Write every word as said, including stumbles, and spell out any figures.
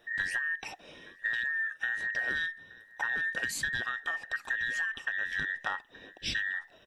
Quand décidera d'ordre les autres ne viennent pas chez nous.